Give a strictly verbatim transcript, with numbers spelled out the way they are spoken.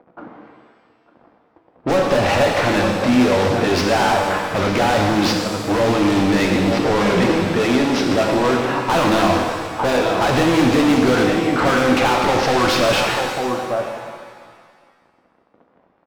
What the heck kind of deal is that of a guy who's rolling in millions or billions? Is that the word? I don't know. But uh, then you then you go to Carter and Capital forward slash